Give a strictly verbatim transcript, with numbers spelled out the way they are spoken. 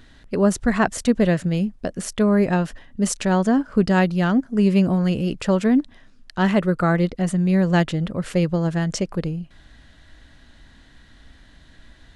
It was perhaps stupid of me, but the story of Mistrelda, who died young, leaving only eight children, I had regarded as a mere legend or fable of antiquity.